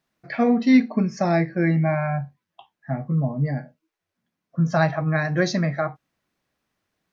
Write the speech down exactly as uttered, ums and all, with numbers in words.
เท่าที่คุณทรายเคยมาหาคุณหมอเนี่ย คุณทรายทำงานด้วยใช่ไหมครับ?